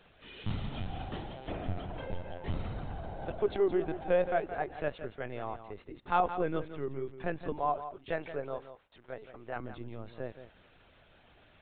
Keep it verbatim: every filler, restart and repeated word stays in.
The Putty Rubber is the perfect accessory for any artist. It's powerful enough to remove pencil marks, but gentle enough to prevent you from damaging your surface.